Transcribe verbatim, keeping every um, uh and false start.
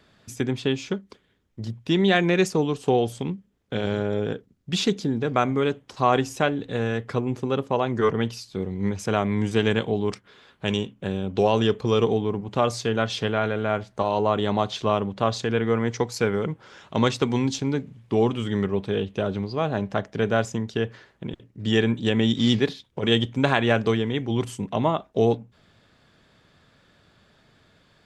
İstediğim şey şu. Gittiğim yer neresi olursa olsun eee, bir şekilde ben böyle tarihsel eee, kalıntıları falan görmek istiyorum. Mesela müzeleri olur. Hani eee, doğal yapıları olur. Bu tarz şeyler, şelaleler, dağlar, yamaçlar bu tarz şeyleri görmeyi çok seviyorum. Ama işte bunun için de doğru düzgün bir rotaya ihtiyacımız var. Hani takdir edersin ki hani bir yerin yemeği iyidir. Oraya gittiğinde her yerde o yemeği bulursun. Ama o